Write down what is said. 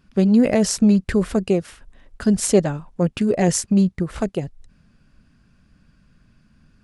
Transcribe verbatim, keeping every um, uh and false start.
When you ask me to forgive, consider what you ask me to forget.